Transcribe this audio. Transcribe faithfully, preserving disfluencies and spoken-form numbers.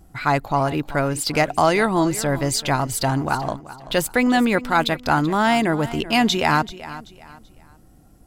high-quality pros to get all your home service jobs done well. Just bring them your project online or with the Angie app,